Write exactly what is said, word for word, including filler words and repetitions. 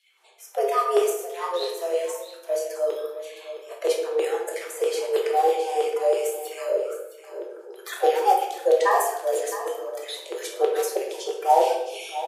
Spotykamy jest rano, to jest po prostu jakaś pamiątka, chce się wypełnienie, to jest utrwalanie takiego czasu, to jest jakiegoś pomysłu, jakiejś idei.